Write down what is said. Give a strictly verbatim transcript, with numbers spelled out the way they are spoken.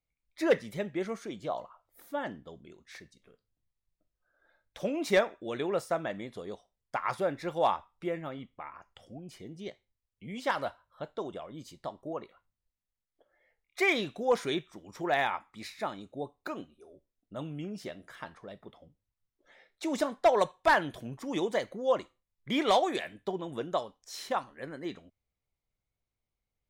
这几天别说睡觉了，饭都没有吃几顿。铜钱我留了三百枚左右，打算之后啊编上一把铜钱剑，余下的和豆角一起倒锅里了。这锅水煮出来啊比上一锅更油，能明显看出来不同，就像倒了半桶猪油在锅里，离老远都能闻到呛人的那种